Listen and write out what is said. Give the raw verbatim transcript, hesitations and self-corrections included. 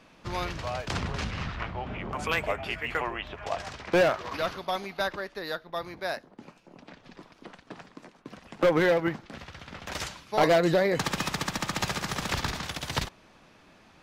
One. I'm flanking. R T B for resupply. Yeah. Y'all can buy me back right there. Y'all can buy me back. Over here, over here. I got me right here.